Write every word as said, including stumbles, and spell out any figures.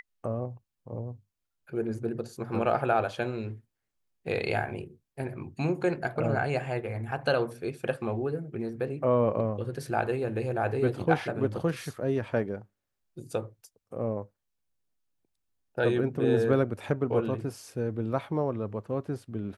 اه اه بالنسبة لي بطاطس محمرة أحلى، علشان آه، يعني يعني ممكن أكلها مع اه أي حاجة، يعني حتى لو في فراخ موجودة بالنسبة لي اه اه البطاطس العادية اللي هي العادية دي بتخش أحلى من بتخش البطاطس. في اي حاجة. بالظبط. اه. طب انت طيب بالنسبة لك آه، بتحب قول لي. البطاطس باللحمة ولا بطاطس بال...